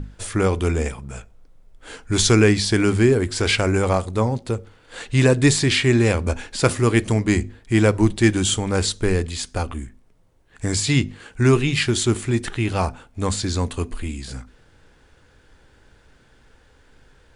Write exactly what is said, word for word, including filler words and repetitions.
fleur de l'herbe. Le soleil s'est levé avec sa chaleur ardente, il a desséché l'herbe, sa fleur est tombée, et la beauté de son aspect a disparu. Ainsi, le riche se flétrira dans ses entreprises.